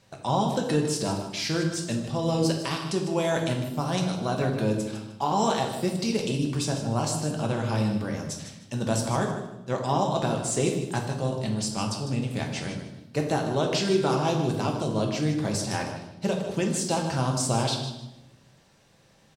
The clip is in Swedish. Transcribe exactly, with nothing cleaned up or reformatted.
All the good stuff, shirts and polos, activewear, and fine leather goods, all at fifty to eighty percent less than other high-end brands. And the best part? They're all about safe, ethical, and responsible manufacturing. Get that luxury vibe without the luxury price tag. Hit up quince.com slash